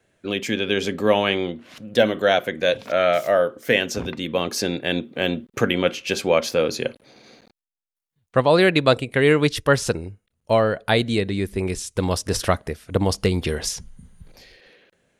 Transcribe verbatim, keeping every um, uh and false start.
true that there's a growing demographic that uh, are fans of the debunks and, and, and pretty much just watch those, yeah. From all your debunking career, which person or idea do you think is the most destructive, the most dangerous?